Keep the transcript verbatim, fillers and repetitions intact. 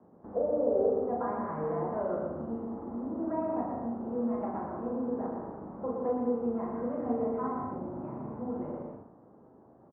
โอ้โหจะตายหายอยู่แล้วเธออีที่แรกแบบอีอีทำงานกับต่างประเทศนี่คือแบบสุดตีจริงๆอ่ะคือไม่เคยเจอชาติไหนเป็นอย่างเงี้ยพูดเลย